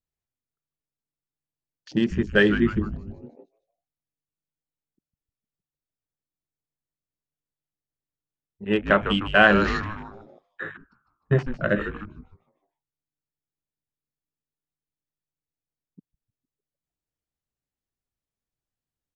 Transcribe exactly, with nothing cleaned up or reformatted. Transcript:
Sí, sí, está difícil. Eh, capital. A ver,